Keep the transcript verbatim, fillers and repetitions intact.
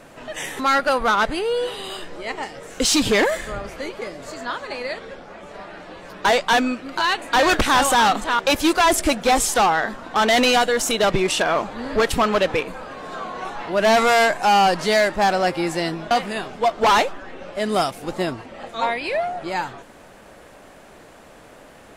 Margot Robbie? Yes. Is she here? That's what I was thinking. She's nominated. I, I'm, I would pass so out. If you guys could guest star on any other C W show, mm-hmm. which one would it be? Whatever uh, Jared Padalecki is in. Love him. What? Why? In love with him. Oh. Are you? Yeah.